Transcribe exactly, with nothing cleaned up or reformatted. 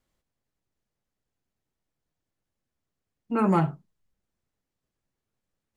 Normal.